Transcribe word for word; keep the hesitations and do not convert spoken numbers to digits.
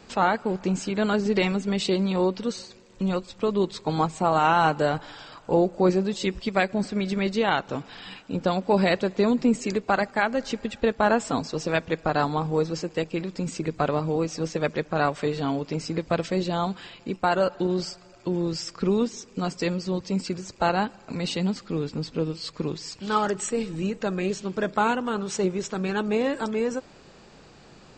faca, utensílio, nós iremos mexer em outros, em outros produtos, como uma salada ou coisa do tipo que vai consumir de imediato. Então, o correto é ter um utensílio para cada tipo de preparação. Se você vai preparar um arroz, você tem aquele utensílio para o arroz. Se você vai preparar o feijão, o utensílio para o feijão. E para os, os crus, nós temos utensílios para mexer nos crus, nos produtos crus. Na hora de servir também, se não prepara, mas no serviço também na me- a mesa...